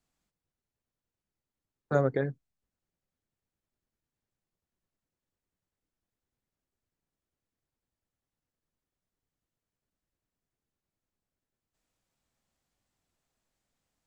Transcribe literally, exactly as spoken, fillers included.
فاهمك ايه.